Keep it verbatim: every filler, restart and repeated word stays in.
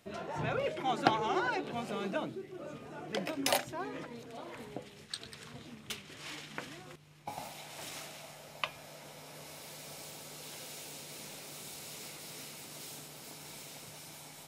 Ben oui, prends-en un et prends-en un donne. Mais donne-moi ça.